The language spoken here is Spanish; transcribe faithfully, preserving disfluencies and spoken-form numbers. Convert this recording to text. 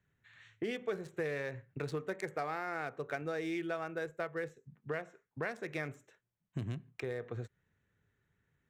Y pues, este, resulta que estaba tocando ahí la banda esta Brass, Brass, Brass Against, uh-huh. que pues